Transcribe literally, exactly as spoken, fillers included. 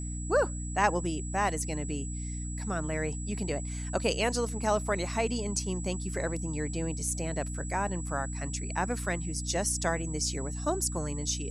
Woo! That will be, that is going to be, come on, Larry, you can do it. Okay, Angela from California. Heidi and team, thank you for everything you're doing to stand up for God and for our country. I have a friend who's just starting this year with homeschooling, and she